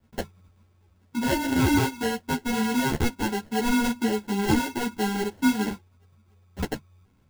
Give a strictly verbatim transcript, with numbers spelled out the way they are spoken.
Dos de estas figuras se parecieron hacia el final del primer siglo.